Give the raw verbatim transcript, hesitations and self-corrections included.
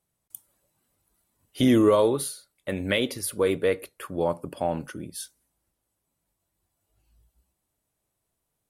He arose and made his way back toward the palm trees.